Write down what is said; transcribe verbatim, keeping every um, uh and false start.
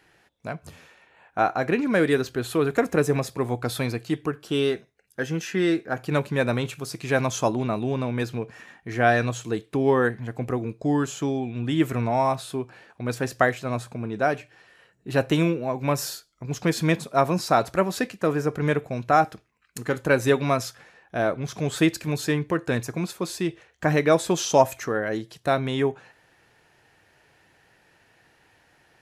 né? A, a grande maioria das pessoas... Eu quero trazer umas provocações aqui, porque a gente, aqui na Alquimiadamente, você que já é nosso aluno, aluna, ou mesmo já é nosso leitor, já comprou algum curso, um livro nosso, ou mesmo faz parte da nossa comunidade, já tem um, algumas, alguns conhecimentos avançados. Para você que talvez é o primeiro contato, eu quero trazer algumas, uh, uns conceitos que vão ser importantes. É como se fosse carregar o seu software aí, que está meio...